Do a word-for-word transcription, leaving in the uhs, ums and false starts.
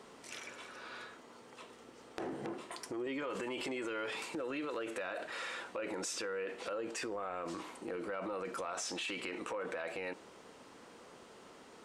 And there you go. Then you can either, you know, leave it like that, or you can stir it. I like to, um, you know, grab another glass and shake it and pour it back in.